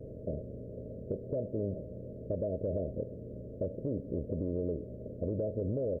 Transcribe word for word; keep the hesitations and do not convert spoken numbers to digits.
that something about to happen. A truth is to be released. And he does it more.